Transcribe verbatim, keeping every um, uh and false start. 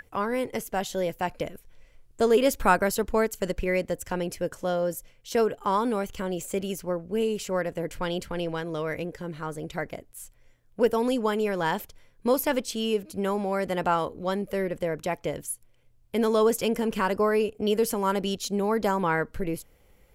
aren't especially effective. The latest progress reports for the period that's coming to a close showed all North County cities were way short of their twenty twenty-one lower income housing targets. With only one year left, most have achieved no more than about one-third of their objectives. In the lowest income category, neither Solana Beach nor Del Mar produced